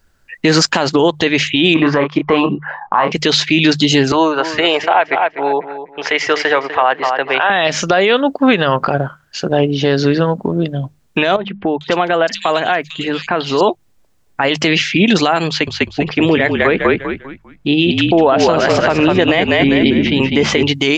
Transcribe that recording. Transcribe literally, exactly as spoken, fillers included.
Jesus casou, teve filhos, aí que tem, aí que tem os filhos de Jesus, assim, sabe? Tipo, não sei se você já ouviu falar disso também. Ah, essa daí eu nunca vi não, cara. Essa daí de Jesus eu nunca vi não. Não, tipo, tem uma galera que fala, ah, que Jesus casou, aí ele teve filhos lá, não sei, não sei com que mulher foi, foi, e, tipo, essa, essa família, né, que, enfim, descende dele.